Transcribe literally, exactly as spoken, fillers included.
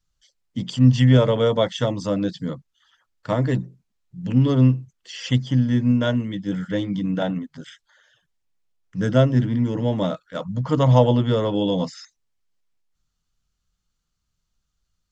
ikinci bir arabaya bakacağımı zannetmiyorum. Kanka bunların şekillerinden midir, renginden midir? Nedendir bilmiyorum ama ya bu kadar havalı bir araba olamaz.